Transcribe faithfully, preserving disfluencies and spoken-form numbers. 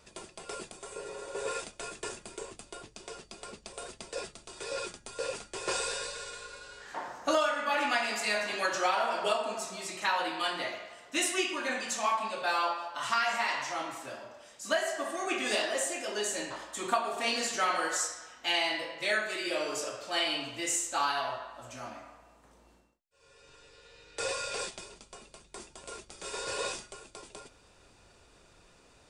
Hello everybody, my name is Anthony Morgerato and welcome to Musicality Monday. This week we're going to be talking about a hi-hat drum fill. So let's, before we do that, let's take a listen to a couple famous drummers and their videos of playing this style of drumming.